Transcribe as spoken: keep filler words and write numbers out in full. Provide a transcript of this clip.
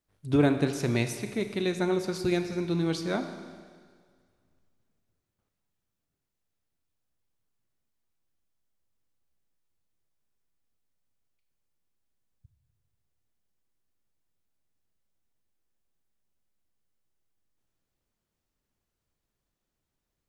Durante el semestre que, que les dan a los estudiantes en tu universidad.